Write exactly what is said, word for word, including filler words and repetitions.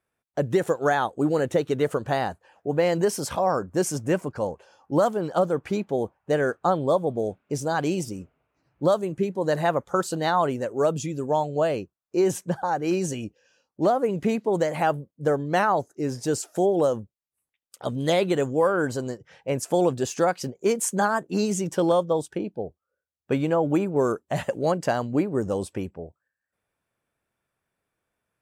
a different route. We want to take a different path. Well, man, this is hard. This is difficult. Loving other people that are unlovable is not easy. Loving people that have a personality that rubs you the wrong way is not easy. Loving people that have their mouth is just full of of negative words and, the, and it's full of destruction. It's not easy to love those people. But you know, we were, at one time, we were those people.